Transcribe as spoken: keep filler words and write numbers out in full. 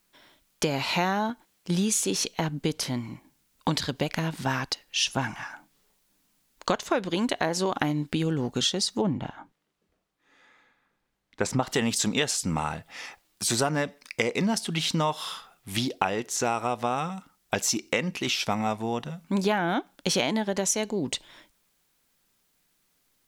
Der Herr ließ sich erbitten, und Rebekka ward schwanger. Gott vollbringt also ein biologisches Wunder. Das macht er nicht zum ersten Mal. Susanne, erinnerst du dich noch, wie alt Sarah war, als sie endlich schwanger wurde? Ja, ich erinnere das sehr gut.